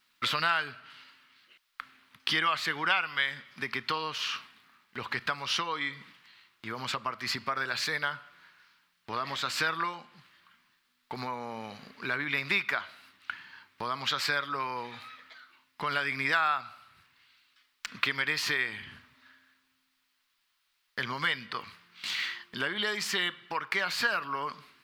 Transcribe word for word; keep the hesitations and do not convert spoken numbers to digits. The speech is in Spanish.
personal, quiero asegurarme de que todos los que estamos hoy y vamos a participar de la cena podamos hacerlo como la Biblia indica, podamos hacerlo con la dignidad que merece el momento. La Biblia dice por qué hacerlo